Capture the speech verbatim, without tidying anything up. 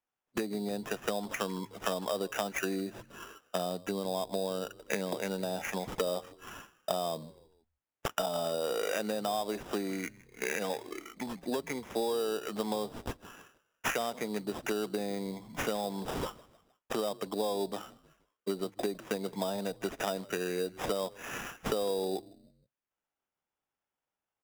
digging into films from, from other countries, uh, doing a lot more, you know, international stuff. Um, uh, and then obviously, you know, looking for the most shocking and disturbing films throughout the globe was a big thing of mine at this time period. So, so